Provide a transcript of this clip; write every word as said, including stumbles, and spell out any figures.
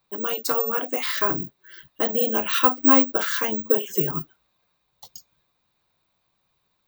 y mae dolwar fechan yn un o'r hafnau bychain gwyrddion.